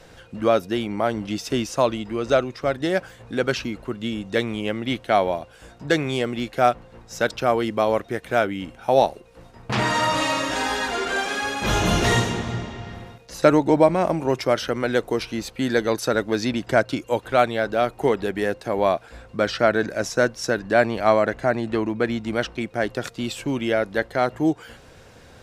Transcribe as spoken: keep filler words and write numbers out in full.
دوازدەی مانگی سێی ساڵی دوو هەزار و چواردە لە بەشی کوردی دەنگی ئەمریکاوە. دەنگی ئەمریکا سەرچاوەی باوەڕپێکراوی هەواڵ. سەرۆک ئۆباما ئەمڕۆ چوارشەممە لە کۆشکی سپی لەگەڵ سەرۆکوەزیری کاتی ئۆکرانیادا کۆ دەبێتەوە. بەشار ئەسەد سەردانی ئاوارەکانی دەوروبەری دیمەشقی پایتەختی سووریا دەکات و